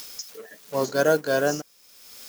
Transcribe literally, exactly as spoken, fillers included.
wagaragara nabi